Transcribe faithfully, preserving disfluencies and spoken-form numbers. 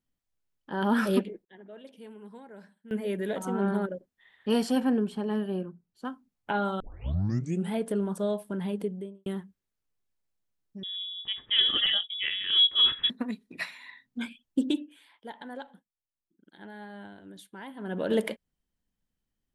اه. هي ب... انا بقول لك هي منهارة هي دلوقتي اه، منهارة. هي شايفة انه مش هلاقي غيره، صح؟ اه، دي نهاية المطاف ونهاية الدنيا. لا انا لا، انا مش معاها، ما انا بقول لك.